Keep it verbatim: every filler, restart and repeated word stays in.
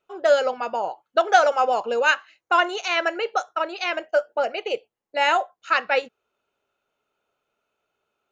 ต้องเดินลงมาบอก ต้องเดินลงมาบอกเลยว่า ตอนนี้แอร์มันไม่เปิด ตอนนี้แอร์มันเตอะ เปิดไม่ติด แล้วผ่านไป